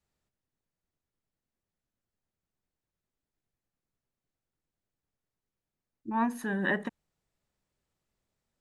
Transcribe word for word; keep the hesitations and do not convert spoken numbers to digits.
Nossa, é